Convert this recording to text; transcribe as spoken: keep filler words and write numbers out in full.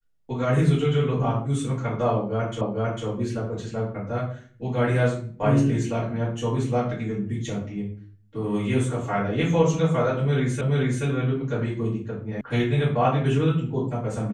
वो गाड़ी सोचो, जो लो- आदमी उस समय खरीदा होगा चौबीस लाख पच्चीस लाख खरीदा, वो गाड़ी आज बाईस हम्म। तेईस लाख में या चौबीस लाख तक इवन बिक जाती है। तो ये उसका फायदा है, ये फॉर्चून का फायदा है। तुम्हें रीसेल में रीसेल वैल्यू में कभी कोई दिक्कत नहीं है, खरीदने के बाद भी बेचोगे तो तुमको उतना पैसा